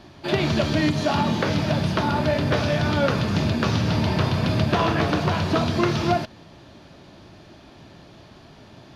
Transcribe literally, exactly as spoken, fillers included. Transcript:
Keep the peace up, that's starving millions. Don't let us wrap up with